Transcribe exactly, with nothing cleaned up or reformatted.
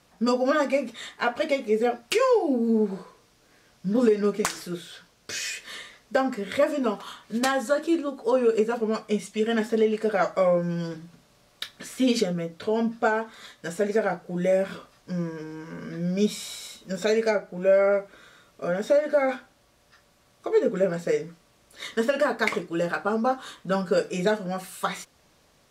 Mais comment après quelques heures, piou, moule no Jesus. Donc revenons. Nazaki look oyo est vraiment inspiré na sale likara um, si je me trompe pas na sale likara couleur um, miss na sale likara couleur na sale likara combien de couleurs na sale na sale likara quatre couleurs à pamba donc euh, est vraiment facile.